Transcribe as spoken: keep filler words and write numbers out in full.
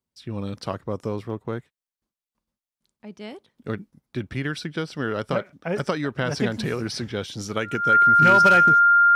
So you want to talk about those real quick? I did. Or did Peter suggest them? Or I thought I, I, I thought you were passing on Taylor's suggestions. Did I get that confused? No, but I